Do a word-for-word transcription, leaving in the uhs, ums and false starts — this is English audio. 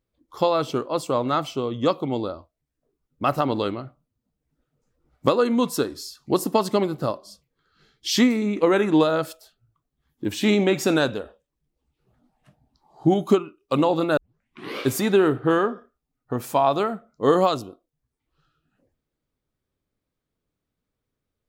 Kol asher osra al nafsho yakum oleh. Matam aloymar. Veloy mutzeis. What's the pasuk coming to tell us? She already left. If she makes a neder, who could annul the neder? It's either her, her father, or her husband.